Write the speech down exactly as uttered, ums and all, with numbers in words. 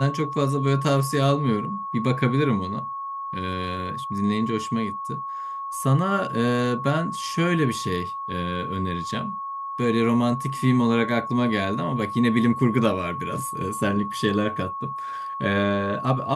Ben çok fazla böyle tavsiye almıyorum. Bir bakabilirim ona. Ee, şimdi dinleyince hoşuma gitti. Sana e, ben şöyle bir şey e, önereceğim. Böyle romantik film olarak aklıma geldi ama bak yine bilim kurgu da var biraz. E, senlik bir şeyler kattım. Ee, abi